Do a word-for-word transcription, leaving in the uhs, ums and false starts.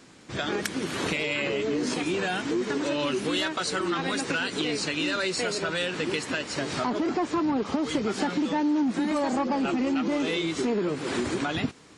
Que enseguida os voy a pasar una muestra y enseguida vais a saber de qué está hecha esta ropa. Acerca Samuel, José, que está explicando un tipo de ropa diferente, Pedro. ¿Vale?